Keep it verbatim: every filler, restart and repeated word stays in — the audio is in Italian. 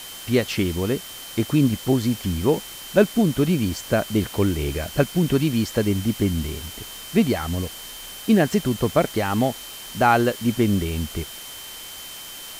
piacevole e quindi positivo dal punto di vista del collega, dal punto di vista del dipendente. Vediamolo. Innanzitutto partiamo dal dipendente.